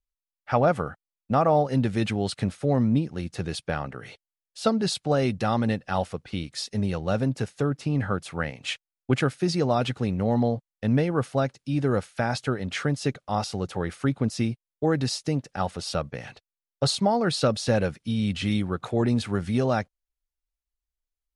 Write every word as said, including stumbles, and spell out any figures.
However, not all individuals conform neatly to this boundary. Some display dominant alpha peaks in the eleven to thirteen hertz range, which are physiologically normal and may reflect either a faster intrinsic oscillatory frequency or a distinct alpha subband. A smaller subset of E E G recordings reveal activity